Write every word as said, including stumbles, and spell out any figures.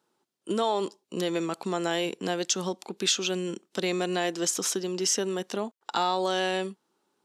No, neviem, ako má naj, najväčšiu hĺbku, píšu, že priemerná je dvestosedemdesiat metrov, ale